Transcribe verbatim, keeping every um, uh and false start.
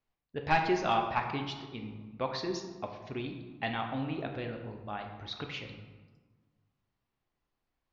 The patches are packaged in boxes of three and are only available by prescription.